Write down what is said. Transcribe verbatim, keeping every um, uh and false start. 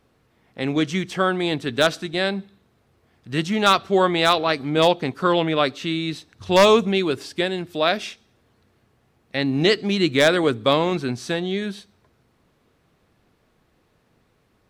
And would you turn me into dust again? Did you not pour me out like milk and curdle me like cheese, clothe me with skin and flesh, and knit me together with bones and sinews?